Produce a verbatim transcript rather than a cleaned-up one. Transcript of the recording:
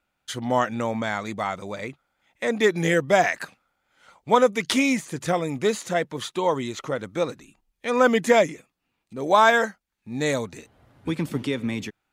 to Martin O'Malley, by the way, and didn't hear back. One of the keys to telling this type of story is credibility. And let me tell you, The Wire nailed it. We can forgive Major.